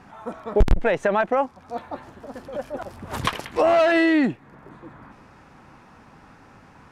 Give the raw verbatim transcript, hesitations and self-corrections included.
What do you play, semi-pro? Oi!